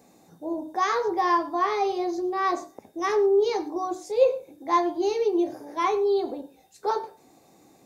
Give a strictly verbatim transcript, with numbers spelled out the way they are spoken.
Указ Гава из нас, нам не гусы, гав времени хранимый, чтоб